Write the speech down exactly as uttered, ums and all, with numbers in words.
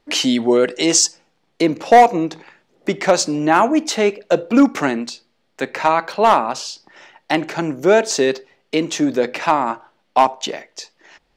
keyword is important because now we take a blueprint, the car class, and converts it into the car object.